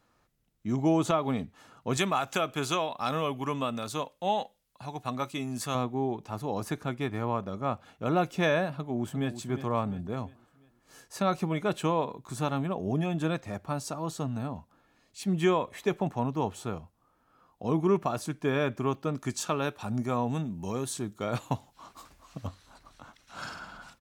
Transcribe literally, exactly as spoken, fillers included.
육오사구 님, 어제 마트 앞에서 아는 얼굴을 만나서 어? 하고 반갑게 인사하고 다소 어색하게 대화하다가 연락해 하고 웃으며 집에 돌아왔는데요. 생각해보니까 저 그 사람이랑 오 년 전에 대판 싸웠었네요. 심지어 휴대폰 번호도 없어요. 얼굴을 봤을 때 들었던 그 찰나의 반가움은 뭐였을까요?